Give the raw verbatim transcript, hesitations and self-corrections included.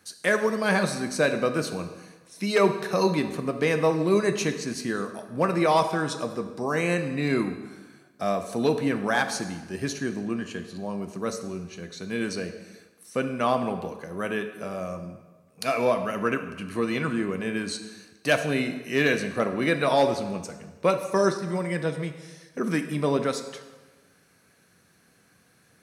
So everyone in my house is excited about this one. Theo Kogan from the band The Lunachicks is here. One of the authors of the brand new uh, Fallopian Rhapsody, The History of the Lunachicks, along with the rest of the Lunachicks. And it is a phenomenal book. I read it, um, well, I read it before the interview, and it is definitely, it is incredible. We get into all this in one second. But first, if you want to get in touch with me, head over to the email address